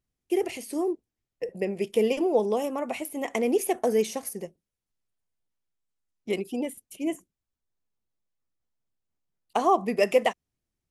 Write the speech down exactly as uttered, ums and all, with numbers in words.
كده بحسهم لما بيتكلموا، والله مره بحس ان انا نفسي ابقى زي الشخص ده. يعني في ناس في ناس اه بيبقى بجد